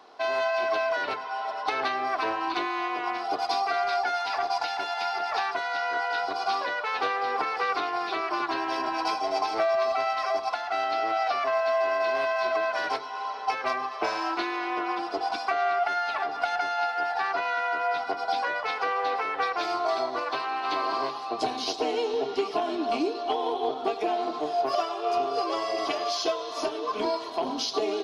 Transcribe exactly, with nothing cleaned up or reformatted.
Steht